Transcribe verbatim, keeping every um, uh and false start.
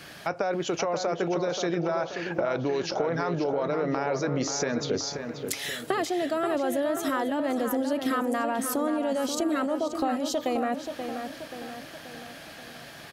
حتی در بیست و چهار ساعت گذشته دید و دویچ کوین هم دوباره به مرز بیست سنت رسید. باشه نگاه هم به بازار طلا به اندازه روز کم نوسانی رو داشتیم همراه با کاهش قیمت